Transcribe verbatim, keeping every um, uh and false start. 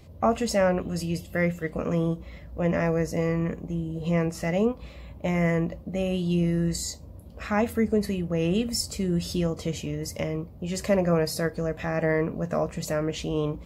Ultrasound was used very frequently when I was in the hand setting, and they use high frequency waves to heal tissues, and you just kind of go in a circular pattern with the ultrasound machine